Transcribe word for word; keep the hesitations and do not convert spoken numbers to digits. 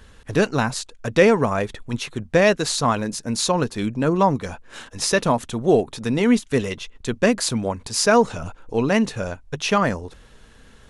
And at last a day arrived when she could bear the silence and solitude no longer, and set off to walk to the nearest village to beg someone to sell her or lend her a child.